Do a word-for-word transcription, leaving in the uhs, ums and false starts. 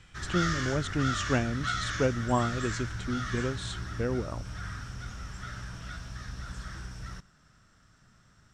Eastern and western strands spread wide as if to bid us farewell.